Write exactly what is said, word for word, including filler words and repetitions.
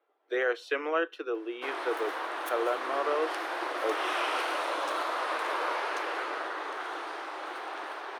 They are similar to the leaves of the calameros of